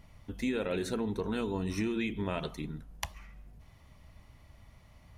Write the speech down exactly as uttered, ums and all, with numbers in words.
prometida realizar un torneo con Judy Martin.